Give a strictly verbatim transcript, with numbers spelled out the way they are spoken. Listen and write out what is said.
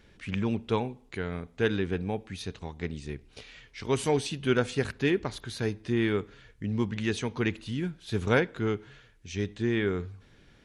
depuis longtemps qu'un tel événement puisse être organisé. Je ressens aussi de la fierté parce que ça a été une mobilisation collective. C'est vrai que j'ai été